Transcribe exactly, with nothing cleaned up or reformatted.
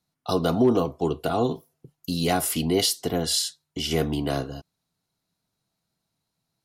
Al damunt el portal hi ha finestres geminades.